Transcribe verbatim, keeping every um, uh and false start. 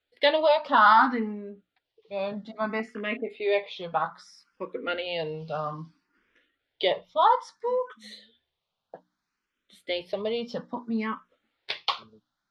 Gonna work hard and uh, do my best to make a few extra bucks, pocket money, and um, get flights booked. Just need somebody to put me up.